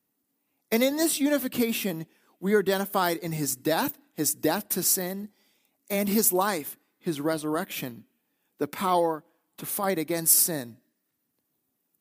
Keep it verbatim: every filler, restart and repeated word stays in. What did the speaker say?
And in this unification, we are identified in his death, his death to sin, and his life, his resurrection, the power to fight against sin.